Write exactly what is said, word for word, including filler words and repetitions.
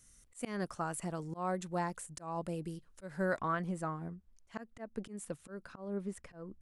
Santa Claus had a large wax doll baby for her on his arm, tucked up against the fur collar of his coat.